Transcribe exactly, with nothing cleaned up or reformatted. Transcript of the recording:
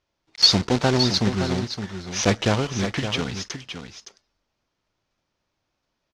Son pantalon et son blouson, sa carrure de culturiste.